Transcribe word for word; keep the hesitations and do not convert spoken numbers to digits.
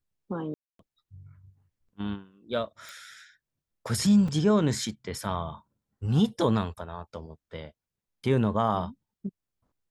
まあいい。うん。いや、個人事業主ってさ、ニートなんかなと思って。っていうのが、